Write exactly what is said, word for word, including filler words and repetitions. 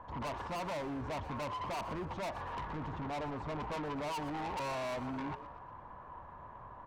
baš sada i zašto baš ta priča. Pričat ćemo naravno o svemu tome i na ovu um,